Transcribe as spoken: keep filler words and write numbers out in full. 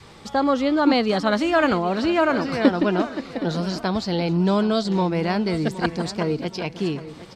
Estamos yendo a medias, ahora sí, ahora no, ahora sí, ahora no. Sí, ahora no. Bueno, nosotros estamos en el No Nos Moverán de Distrito Euskadi Irache, aquí.